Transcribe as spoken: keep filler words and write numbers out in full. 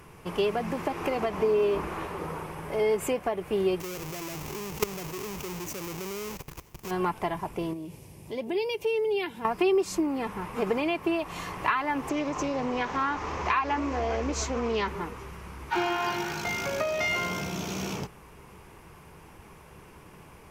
كي بدو فكرة بدي سفر فيه غير بلد يمكن بدي يمكن بيسو لبنان ما بطريقة تانية. لبنان في منيحة في مش منيحة. لبنان في عالم كتير كتير منيحة عالم مش منيحة.